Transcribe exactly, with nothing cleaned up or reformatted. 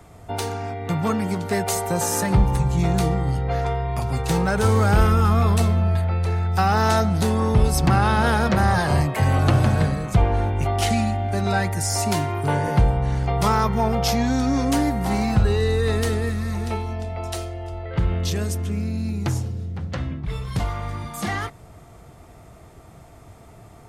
I'm wondering if it's the same for you. But when you're not around, I lose my mind. Cause you keep it like a secret. Why won't you reveal it? Just please.